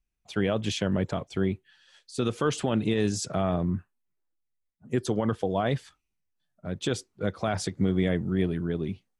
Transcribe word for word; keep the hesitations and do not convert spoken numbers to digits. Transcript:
three. I'll just share my top three. So the first one is um, It's a Wonderful Life. Uh, just a classic movie. I really, really